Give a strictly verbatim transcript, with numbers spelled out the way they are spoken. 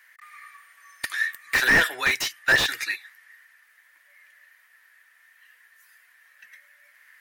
Claire waited patiently.